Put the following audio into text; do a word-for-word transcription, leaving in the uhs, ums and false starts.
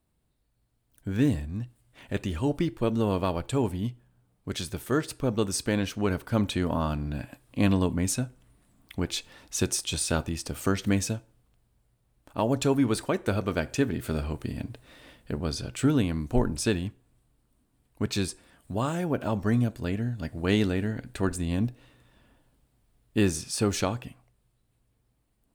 Then, at the Hopi Pueblo of Awatovi, which is the first pueblo the Spanish would have come to on Antelope Mesa, which sits just southeast of First Mesa, Awatovi was quite the hub of activity for the Hopi, and it was a truly important city, which is why what I'll bring up later, like way later, towards the end, is so shocking.